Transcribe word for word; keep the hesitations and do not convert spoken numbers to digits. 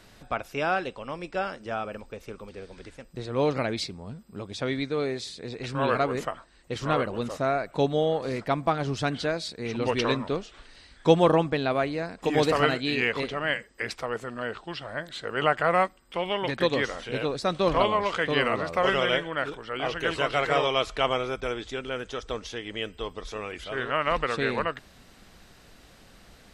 parcial, económica, ya veremos qué decía el comité de competición. Desde luego es gravísimo, ¿eh? Lo que se ha vivido es, es, es muy grave. Vergüenza. Es una, una vergüenza. vergüenza cómo eh, campan a sus anchas eh, los bochorno. violentos, cómo rompen la valla, cómo dejan vez, allí... Y escúchame, eh, esta vez no hay excusa, ¿eh? Se ve la cara todo lo que todos, quieras. De todo, están todos Todo lados, lo que todos quieras, esta vez bueno, no hay ninguna excusa. Yo sé que, que se ha cargado las cámaras de televisión, le han hecho hasta un seguimiento personalizado. Sí, no, no, pero sí. que bueno...